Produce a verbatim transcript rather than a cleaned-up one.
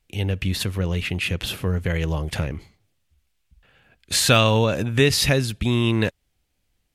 in abusive relationships for a very long time. So this has been